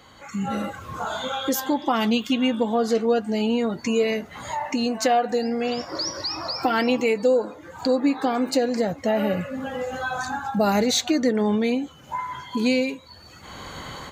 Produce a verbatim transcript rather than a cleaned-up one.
इसको पानी की भी बहुत ज़रूरत नहीं होती है, तीन चार दिन में पानी दे दो तो भी काम चल जाता है। बारिश के दिनों में ये